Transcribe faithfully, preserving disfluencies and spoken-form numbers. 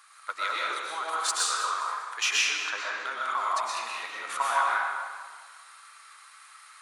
but the owner's wife was still alive, for she had taken no part in kindling the fire.